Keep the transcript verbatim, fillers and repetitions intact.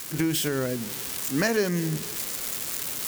producer, I met him